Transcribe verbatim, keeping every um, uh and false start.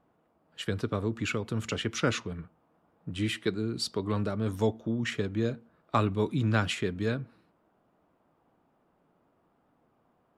Święty Paweł pisze o tym w czasie przeszłym. Dziś, kiedy spoglądamy wokół siebie albo i na siebie,